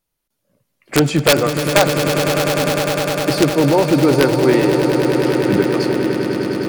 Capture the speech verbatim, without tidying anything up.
Je ne suis pas un psychopathe. Et cependant, je dois avouer que de façon.